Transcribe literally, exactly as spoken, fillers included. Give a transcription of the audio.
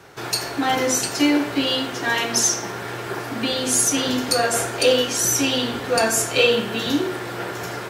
minus two p times B C plus A C plus A B